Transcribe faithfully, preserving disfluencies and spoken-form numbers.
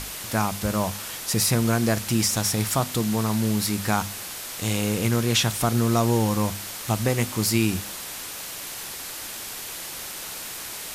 però se sei un grande artista, se hai fatto buona musica e, e non riesci a farne un lavoro, va bene così.